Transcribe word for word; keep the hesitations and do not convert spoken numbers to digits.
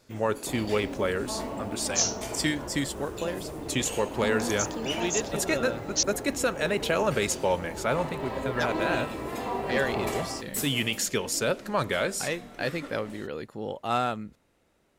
more two-way players. I'm just saying. Two two sport players. Two sport players, yeah. We did let's get the, let's get some N H L and baseball mix. I don't think we've ever had that. Very interesting. It's a unique skill set. Come on, guys. I I think that would be really cool. Um,